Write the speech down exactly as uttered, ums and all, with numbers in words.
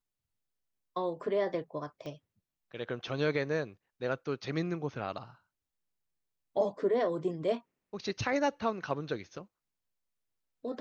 어, 그래야 될 것 같아. 그래, 그럼 저녁에는 내가 또 재밌는 곳을 알아. 어, 그래? 어딘데? 혹시 차이나타운 가본 적 있어? 어,